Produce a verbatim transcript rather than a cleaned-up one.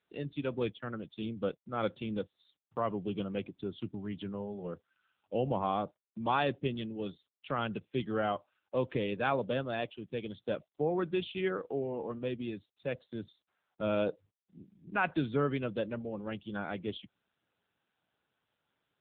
N C double A tournament team, but not a team that's probably going to make it to a super regional or Omaha. My opinion was trying to figure out, okay, is Alabama actually taking a step forward this year, or or maybe is Texas uh, not deserving of that number one ranking, I, I guess you